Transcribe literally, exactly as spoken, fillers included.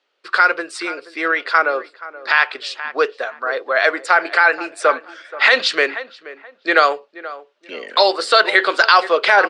We've kind of been seeing Theory kind of packaged with them, right? Where every time he kind of needs some henchmen, you know, yeah. all of a sudden here comes the Alpha Academy